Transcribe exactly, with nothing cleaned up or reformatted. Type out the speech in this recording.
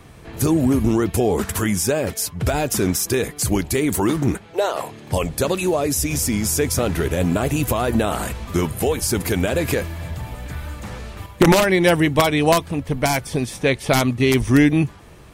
The Rudin Report presents Bats and Sticks with Dave Rudin. Now on W I C C six hundred ninety-five point nine, the voice of Connecticut. Good morning, everybody. Welcome to Bats and Sticks. I'm Dave Rudin.